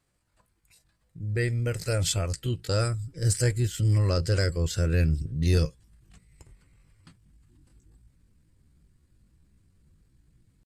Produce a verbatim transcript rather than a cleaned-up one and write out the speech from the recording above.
Behin bertan sartuta, ez dakizu nola aterako zaren, dio.